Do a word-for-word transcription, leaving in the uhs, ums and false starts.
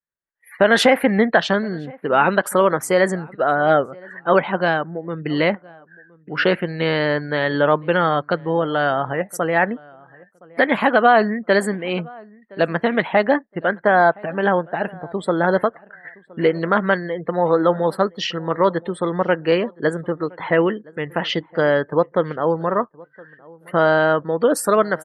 فانا شايف ان انت عشان تبقى عندك صلابة نفسية لازم تبقى اول حاجة مؤمن بالله، وشايف ان ان اللي ربنا كاتبه هو اللي هيحصل يعني. تاني حاجة بقى ان انت لازم ايه، لما تعمل حاجة تبقى انت بتعملها وانت عارف انت هتوصل لهدفك، لان مهما إن انت مو- لو ما وصلتش المرة دي توصل المرة الجاية، لازم تفضل تحاول، ما ينفعش ت- تبطل من اول مرة. فموضوع الصلابة